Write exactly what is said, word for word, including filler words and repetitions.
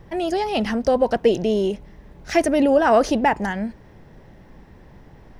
อันนี้ก็ยังเห็นทำตัวปกติดีใครจะไปรู้ล่ะว่าคิดแบบนั้น